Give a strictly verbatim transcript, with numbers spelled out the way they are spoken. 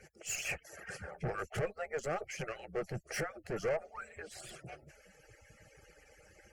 where clothing is optional, but the truth is always